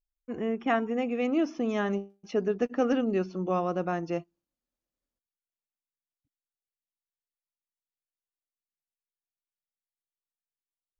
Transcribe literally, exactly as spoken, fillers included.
Eee, kendine güveniyorsun yani. Çadırda kalırım diyorsun bu havada bence.